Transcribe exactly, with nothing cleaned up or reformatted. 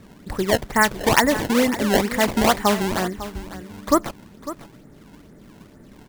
Projekttag, wo alle Schulen im Landkreis Nordhausen waren. Kurz, kurz